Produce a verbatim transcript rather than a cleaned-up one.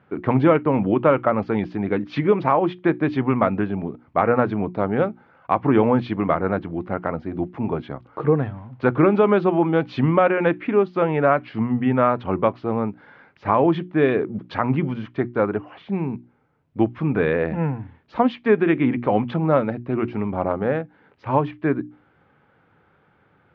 경제활동을 못할 가능성이 있으니까 지금 사오십 대 때 집을 만들지 마련하지 못하면 앞으로 영원히 집을 마련하지 못할 가능성이 높은 거죠. 그러네요. 자, 그런 점에서 보면 집 마련의 필요성이나 준비나 절박성은 사오십 대 장기 무주택자들이 훨씬 높은데 음. 삼십 대들에게 이렇게 엄청난 혜택을 주는 바람에 사오십 대